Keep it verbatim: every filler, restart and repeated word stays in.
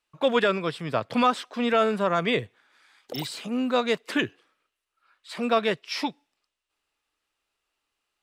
바꿔보자는 것입니다. 토마스 쿤이라는 사람이 이 생각의 틀, 생각의 축,